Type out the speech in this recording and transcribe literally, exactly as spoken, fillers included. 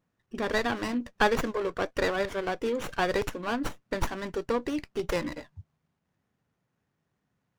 Darrerament ha desenvolupat treballs relatius a drets humans, pensament utòpic i gènere.